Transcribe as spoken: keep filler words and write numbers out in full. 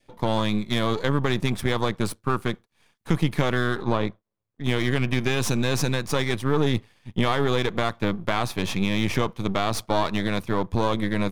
calling, you know, everybody thinks we have like this perfect cookie cutter, like, you know, you're going to do this and this. And it's like, it's really, you know, I relate it back to bass fishing. You know, you show up to the bass spot and you're going to throw a plug, you're going to